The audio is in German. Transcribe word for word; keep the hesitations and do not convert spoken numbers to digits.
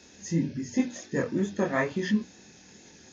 Sie im Besitz der österr.